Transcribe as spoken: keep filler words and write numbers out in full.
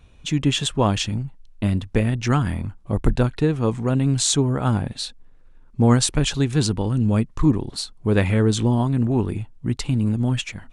Judicious washing and bad drying are productive of running sore eyes, more especially visible in white poodles, where the hair is long and woolly, retaining the moisture.